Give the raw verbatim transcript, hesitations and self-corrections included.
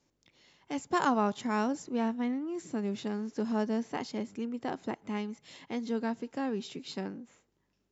as part of our trials we are finding solutions to hurdles such as limited flight times and geographical restrictions